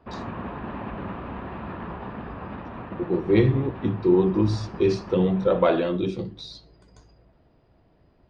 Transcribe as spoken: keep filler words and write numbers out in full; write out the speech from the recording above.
O governo e todos estão trabalhando juntos.